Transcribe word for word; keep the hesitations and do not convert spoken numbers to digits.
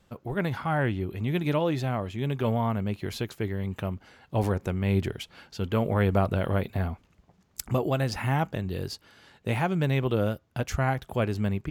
we're going to hire you, and you're going to get all these hours. You're going to go on and make your six-figure income over at the majors. So don't worry about that right now. But what has happened is they haven't been able to attract quite as many